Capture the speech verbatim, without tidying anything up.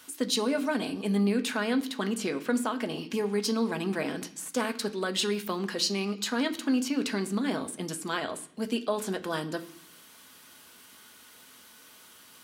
It's the joy of running in the new Triumph twenty-two from Saucony, the original running brand. Stacked with luxury foam cushioning, Triumph twenty-two turns miles into smiles with the ultimate blend of